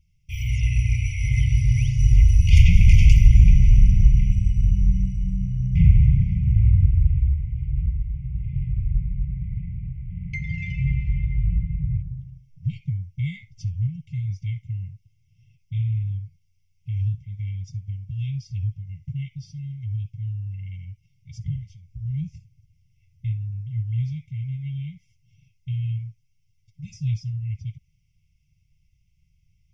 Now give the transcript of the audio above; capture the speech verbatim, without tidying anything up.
Welcome back to Real Kings dot com. Um, I hope you guys have been blessed. I hope you've been practicing. I hope you're uh, experiencing growth in your music and in your life. Um, this lesson we're going to take